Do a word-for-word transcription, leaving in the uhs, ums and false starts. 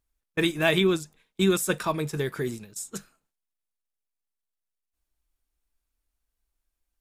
that he that he was he was succumbing to their craziness.